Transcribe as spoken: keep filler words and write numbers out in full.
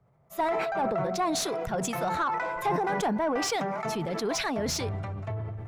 三要懂得战术，投其所好，才可能转败为胜，取得主场优势。